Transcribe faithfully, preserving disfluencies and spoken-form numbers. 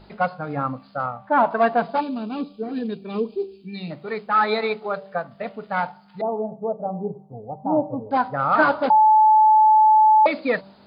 Kas tev jāmaksā? Kā, vai tas saimā nav spļaujami trauki? Nē, tur ir tā ierīkots, ka deputāts spļauj viens otram virsū. Nu, tā, kā tas... Esies